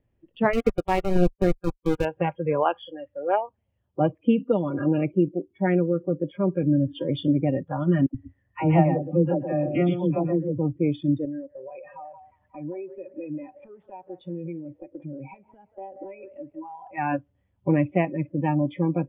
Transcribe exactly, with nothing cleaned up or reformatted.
trying to get the Biden administration to do this after the election. I said, well, let's keep going. I'm going to keep trying to work with the Trump administration to get it done. And I had a visit the National Governors Association dinner at the White House. I raised it in that first opportunity with Secretary Hegseth that night, as well as when I sat next to Donald Trump at